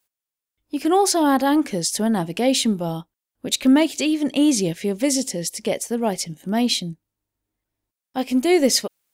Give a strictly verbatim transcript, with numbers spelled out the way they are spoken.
You can also add anchors to a navigation bar, which can make it even easier for your visitors to get to the right information. I can do this for